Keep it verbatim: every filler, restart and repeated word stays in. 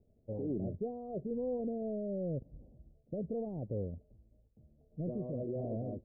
Sì. Ciao Simone, ben trovato. Non Ciao, ci sei, ragazzi.